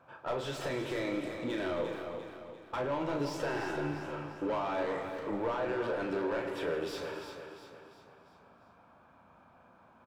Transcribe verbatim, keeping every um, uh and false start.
I was just thinking, you know, I don't understand why writers and directors